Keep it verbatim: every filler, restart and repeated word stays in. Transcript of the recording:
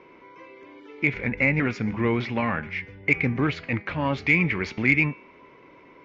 If an aneurysm grows large, it can burst and cause dangerous bleeding.